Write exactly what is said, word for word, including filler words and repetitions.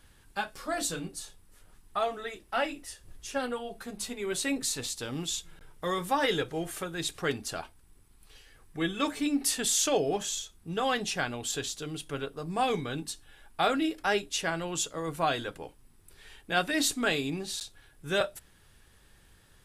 At present, only eight channel continuous ink systems are available for this printer. We're looking to source nine channel systems, but at the moment only eight channels are available. Now this means that